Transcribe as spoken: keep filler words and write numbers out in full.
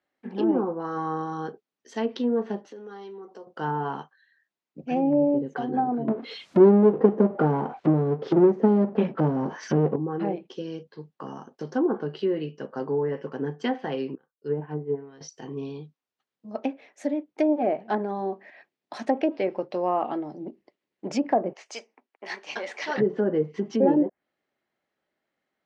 はい。今は、最近はさつまいもとか、ええ、そんなのニンニクとか、まあ、キヌサヤとえ、か、そういうおはい。豆系とか、あとトマト、キュウリとかゴーヤとか夏野菜植え始めましたね。わ、え、それって、あの、畑っていうことは、あの、ん、直で土なんて言うんあ、ですか、そうですそうです。土にね。プラン